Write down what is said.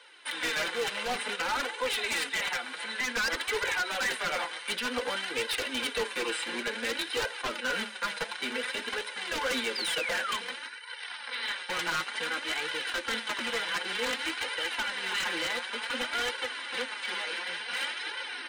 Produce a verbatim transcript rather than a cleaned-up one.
لندو موافنهار كوش الازدحام اللي نعرفتو بحال راهي فرع يجرؤ من شأنه توفير السيولة المالية فضلا عن تقديم خدمة نوعية للسبعين. ومع اقتراب عيد الفطر تقدر العائلات بكثافة عن المحلات والطبقات